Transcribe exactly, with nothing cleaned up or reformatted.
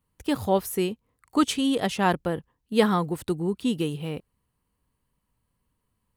کے خوف سے کچھ ہی اشعار پر یہاں گفتگو کی گئی ہے ۔